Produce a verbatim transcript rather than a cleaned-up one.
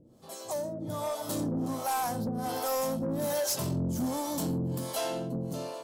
Oh, your little lies, I know it's true.